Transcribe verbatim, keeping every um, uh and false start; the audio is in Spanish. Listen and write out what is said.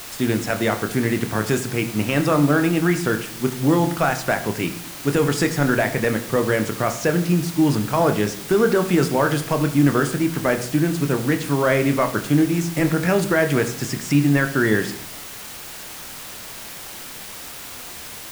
Students have the opportunity to participate in hands-on learning and research with world-class faculty. With over six hundred academic programs across seventeen schools and colleges, Philadelphia's largest public university provides students with a rich variety of opportunities and propels graduates to succeed in their careers.